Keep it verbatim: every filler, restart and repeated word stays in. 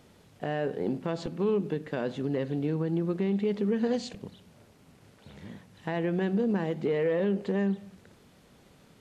Uh, impossible because you never knew when you were going to get a rehearsal. Mm-hmm. I remember my dear old uh,